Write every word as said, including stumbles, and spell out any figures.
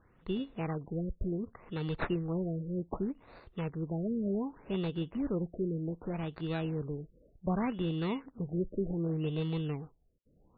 ya rangi wa pink na mũting'o wa white, na thutha wayo hena gĩthiũrũrũki kĩnene kĩa rangi wa yellow. Mbarathi ĩno ĩthiĩte ihenya inene mũno.